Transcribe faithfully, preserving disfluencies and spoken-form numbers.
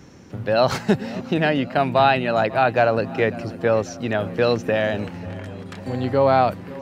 Bill, you know, you come by and you're like, oh, I gotta look good because Bill's, you know, Bill's there. And when you go out